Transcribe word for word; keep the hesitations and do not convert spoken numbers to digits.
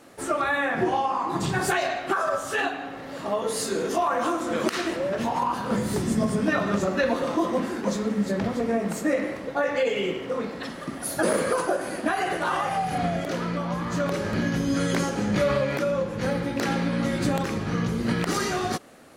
是喂，哇，听到啥呀？好事，好事，好事，好事，好。そんなよ、そんなよ。自分じゃ申し訳ないんですね。はい、ええ、どこ行く？何やってた？